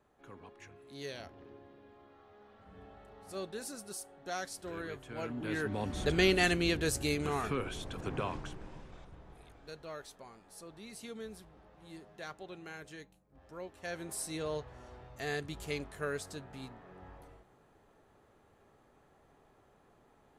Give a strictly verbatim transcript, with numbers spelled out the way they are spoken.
corruption. Yeah. So this is the backstory of what we're the main enemy of this game are. First of the Darkspawn. The Darkspawn. So these humans dabbled in magic, broke Heaven's seal, and became cursed to be